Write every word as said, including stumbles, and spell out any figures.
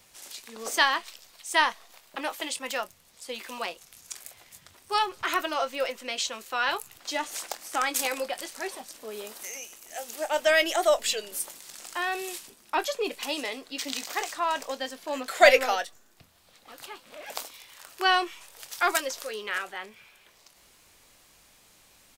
Sir, sir, I'm not finished my job, so you can wait. Well, I have a lot of your information on file. Just sign here and we'll get this processed for you. Uh, are there any other options? Um, I'll just need a payment. You can do credit card or there's a form of credit payroll. card. Okay. Well, I'll run this for you now then.